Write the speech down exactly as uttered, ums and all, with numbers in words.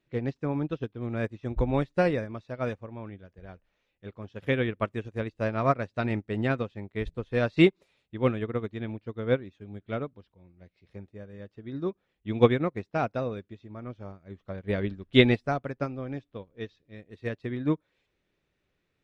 que en este momento se tome una decisión como esta y además se haga de forma unilateral. El consejero y el Partido Socialista de Navarra están empeñados en que esto sea así y bueno, yo creo que tiene mucho que ver, y soy muy claro, pues con la exigencia de H. Bildu y un gobierno que está atado de pies y manos a, a Euskal Herria Bildu. Quien está apretando en esto es eh, ese H. Bildu.